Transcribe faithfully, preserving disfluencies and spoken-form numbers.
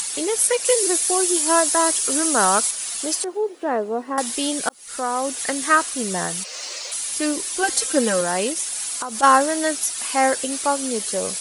In a second before he heard that remark, Mister Hoopdriver had been a proud and happy man. To particularize, a baronet's hair incognito,